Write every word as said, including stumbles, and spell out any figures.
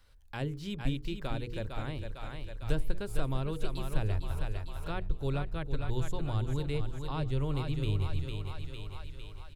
L G B T कार्यकर्ताएं दस्तखत समारोह च हिस्सा लैता। घट्ट कोला घट्ट दो सौ माह्नुएं दे हाजर होने दी मेद ही।